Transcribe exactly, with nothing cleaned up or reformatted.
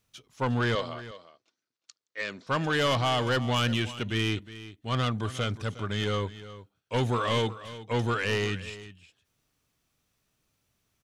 from Rioja. And from Rioja, red wine used to be one hundred percent Tempranillo, over oaked, over aged.